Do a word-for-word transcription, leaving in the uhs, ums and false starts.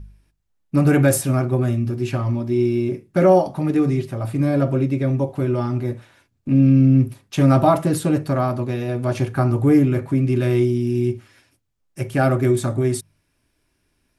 Non dovrebbe essere un argomento, diciamo, di... però come devo dirti, alla fine la politica è un po' quello anche. Mm, c'è una parte del suo elettorato che va cercando quello e quindi lei è chiaro che usa questo.